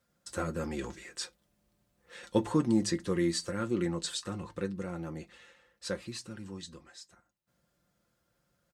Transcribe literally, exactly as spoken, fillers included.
stádami oviec. Obchodníci, ktorí strávili noc v stanoch pred bránami, sa chystali vojsť do mesta.